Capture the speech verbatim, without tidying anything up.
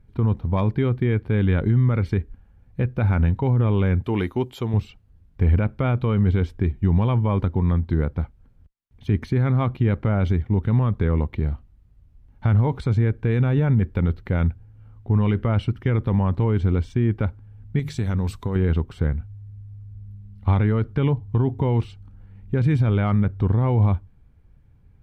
Tunut valtiotieteilijä ymmärsi, että hänen kohdalleen tuli kutsumus tehdä päätoimisesti Jumalan valtakunnan työtä. Siksi hän haki ja pääsi lukemaan teologiaa. Hän hoksasi, ettei enää jännittänytkään, kun oli päässyt kertomaan toiselle siitä, miksi hän uskoo Jeesukseen. Harjoittelu, rukous ja sisälle annettu rauha